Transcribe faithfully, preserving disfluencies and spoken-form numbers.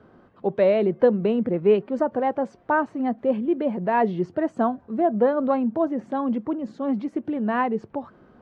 O P L também prevê que os atletas passem a ter liberdade de expressão, vedando a imposição de punições disciplinares por